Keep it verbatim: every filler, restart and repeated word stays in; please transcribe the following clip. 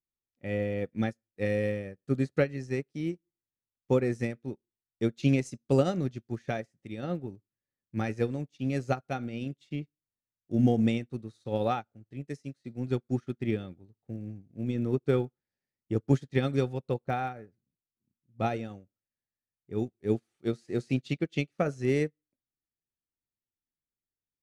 Eh, mas, eh, tudo isso pra dizer que, por exemplo, eu tinha esse plano de puxar esse triângulo, mas eu não tinha exatamente o momento do solo. Ah, com trinta e cinco segundos eu puxo o triângulo, com um minuto eu eu puxo o triângulo e eu vou tocar baião. Eu eu eu eu senti que eu tinha que fazer